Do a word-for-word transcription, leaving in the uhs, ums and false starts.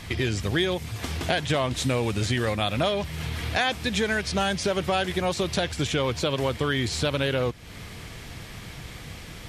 is the real. At Jon Snow with a zero, not an O. At Degenerates nine seven five. You can also text the show at seven one three, seven eight zero